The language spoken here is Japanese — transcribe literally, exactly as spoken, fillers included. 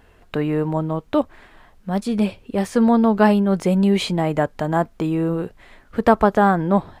というものと、マジで安物買いの銭失いだったなっていうにパターンの